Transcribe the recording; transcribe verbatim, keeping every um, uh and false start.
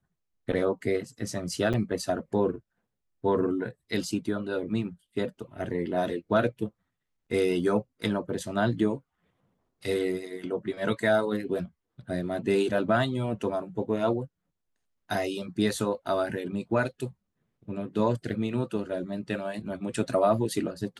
Creo que es esencial empezar por, por el sitio donde dormimos, ¿cierto? Arreglar el cuarto. Eh, yo, en lo personal, yo eh, lo primero que hago es, bueno, además de ir al baño, tomar un poco de agua, ahí empiezo a barrer mi cuarto, unos dos, tres minutos, realmente no es, no es mucho trabajo si lo haces